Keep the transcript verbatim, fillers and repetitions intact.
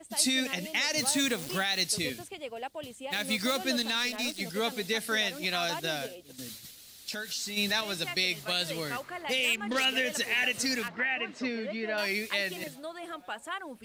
an attitude of gratitude. Now, if you grew up in the nineties, you grew up a different, you know, the, the church scene, that was a big buzzword. Hey, brother, it's an attitude of gratitude, you know. You, and,